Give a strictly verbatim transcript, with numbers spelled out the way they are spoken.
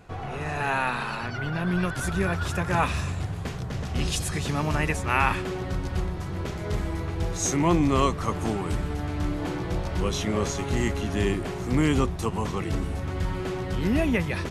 いやー、南の次は北か。息つく暇もないですな。すまんな、花崗園。わしが石壁で不明だったばかりに。いやいやいや、